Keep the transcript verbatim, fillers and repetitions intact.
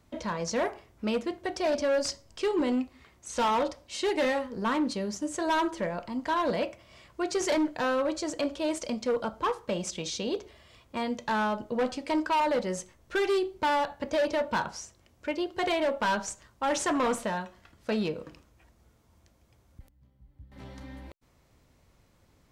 appetizer made with potatoes, cumin, salt, sugar, lime juice, and cilantro and garlic, which is in uh, which is encased into a puff pastry sheet, and uh, what you can call it is pretty pu potato puffs, pretty potato puffs or samosa for you.